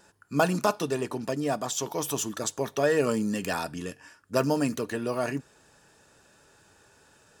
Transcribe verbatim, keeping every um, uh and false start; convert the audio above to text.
Ma l'impatto delle compagnie a basso costo sul trasporto aereo è innegabile, dal momento che il loro arrivo